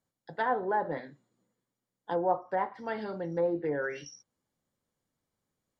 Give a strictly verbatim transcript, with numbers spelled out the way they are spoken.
About eleven, I walked back to my home in Mayberry